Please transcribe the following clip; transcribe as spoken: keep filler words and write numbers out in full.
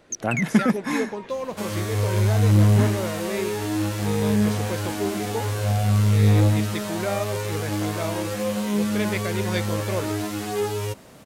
¿Tan? Se ha cumplido con todos los procedimientos legales de acuerdo a la ley del presupuesto público, eh, estipulados y respaldados los tres mecanismos de control.